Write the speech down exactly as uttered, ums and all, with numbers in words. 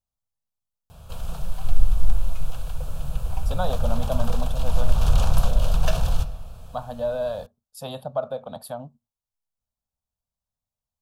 Sí, no, y económicamente muchas veces, eh, más allá de, si hay esta parte de conexión,